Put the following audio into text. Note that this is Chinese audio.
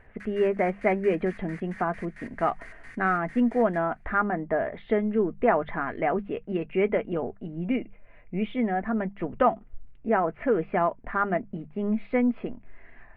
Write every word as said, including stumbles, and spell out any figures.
F D A 在三月就曾经发出警告，那经过呢他们的深入调查了解，也觉得有疑虑，于是呢他们主动要撤销他们已经申请